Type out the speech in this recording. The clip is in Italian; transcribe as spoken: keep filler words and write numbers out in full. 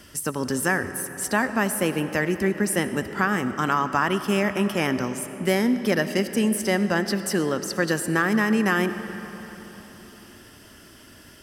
Irresistible desserts. Start by saving thirty-three percent with Prime on all body care and candles. Then get a fifteen stem bunch of tulips for just nine ninety-nine.